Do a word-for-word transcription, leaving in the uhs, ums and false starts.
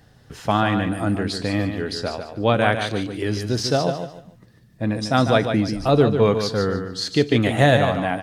define and understand yourself. What actually is the self? And it sounds like these other books are skipping ahead on that